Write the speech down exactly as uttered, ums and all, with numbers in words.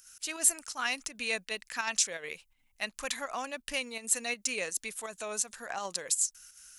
She was inclined to be a bit contrary, and put her own opinions and ideas before those of her elders.